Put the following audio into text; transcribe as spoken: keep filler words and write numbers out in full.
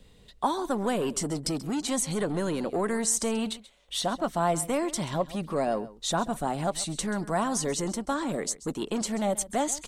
All the way to the did we just hit a million orders stage? Shopify's there to help you grow. Shopify helps you turn browsers into buyers with the internet's best